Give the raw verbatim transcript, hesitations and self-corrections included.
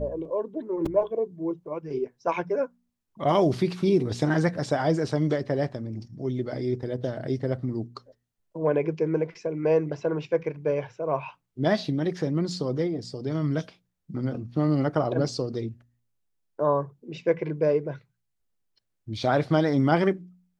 الأردن والمغرب والسعودية، صح كده؟ اه وفي كتير، بس انا عايزك أس... عايز اسامي بقى ثلاثه منهم. قول لي بقى اي ثلاثه، اي ثلاث ملوك. هو أنا جبت الملك سلمان بس أنا مش فاكر الباقي صراحة. ماشي، الملك سلمان السعوديه، السعوديه مملكه، مم- اسمها المملكه العربيه أم- السعوديه. اه مش فاكر الباقي بقى. مش عارف ملك المغرب؟